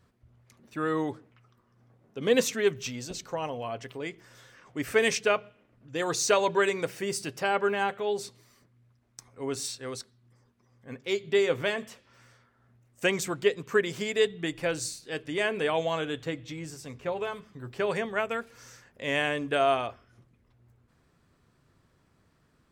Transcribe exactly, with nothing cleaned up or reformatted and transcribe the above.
through the ministry of Jesus chronologically. We finished up, they were celebrating the Feast of Tabernacles. It was, it was an eight-day event. Things were getting pretty heated because at the end they all wanted to take Jesus and kill them, or kill him rather. And uh,